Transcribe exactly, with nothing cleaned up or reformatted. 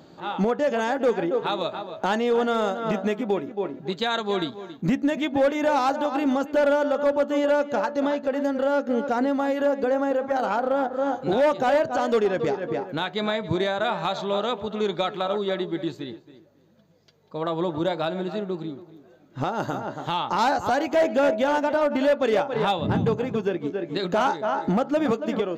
मोटे घना डोकरी आणि ओन जितने की बोड़ी विचार बोड़ी जितने की बोड़ी र आज डोकरी मस्त र लकोपति र खाते माई कड़ीदन र काने माई र गळे माई र प्यार हार र वो कायर चांदोड़ी र प्यार नाके माई भुरिया र हासलो र पुतली र गाटला र उयाडी बेटी श्री कवड़ा बोलो भुरिया घाल मिली सी डोकरी हाँ हाँ हाँ सारी काही ग्याणा गाटा डिले पर्या आणि डोकरी गुजर की का मतलब ही भक्ति करो